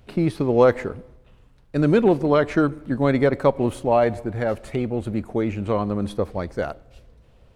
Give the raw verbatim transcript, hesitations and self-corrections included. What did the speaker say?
keys to the lecture. In the middle of the lecture, you're going to get a couple of slides that have tables of equations on them and stuff like that.